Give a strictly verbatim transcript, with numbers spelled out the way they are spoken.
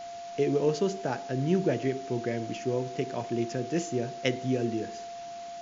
It will also start a new graduate programme which will take off later this year at the earliest.